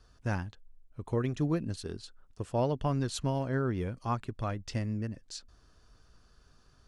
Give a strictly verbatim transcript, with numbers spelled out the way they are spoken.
that, according to witnesses, the fall upon this small area occupied ten minutes.